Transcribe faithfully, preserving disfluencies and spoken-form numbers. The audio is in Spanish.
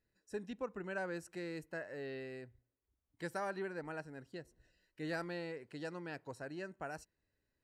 Sentí por primera vez que, esta, eh, que estaba libre de malas energías, que ya, me, que ya no me acosarían para...